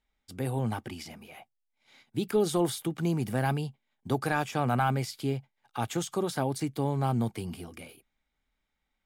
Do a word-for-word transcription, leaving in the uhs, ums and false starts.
Zbehol na prízemie. Vyklzol vstupnými dverami, dokráčal na námestie a čoskoro sa ocitol na Notting Hill Gate.